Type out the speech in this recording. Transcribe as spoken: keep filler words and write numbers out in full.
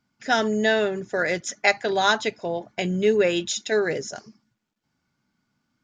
become known for its ecological and New Age tourism.